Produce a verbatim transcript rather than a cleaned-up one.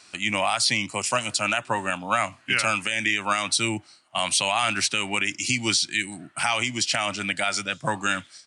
You know, I seen Coach Franklin turn that program around. He yeah. turned Vandy around too. Um, so I understood what he, he was, it, how he was challenging the guys at that program